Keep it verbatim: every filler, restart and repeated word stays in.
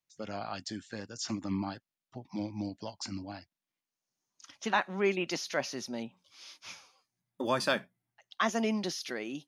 but uh, I do fear that some of them might put more, more blocks in the way. See, that really distresses me. Why so? As an industry,